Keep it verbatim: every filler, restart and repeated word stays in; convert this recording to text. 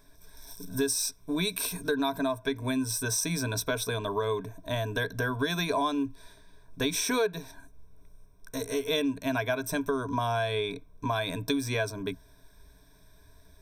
This week, they're knocking off big wins this season, especially on the road, and they're they're really on. They should, and and I got to temper my my enthusiasm.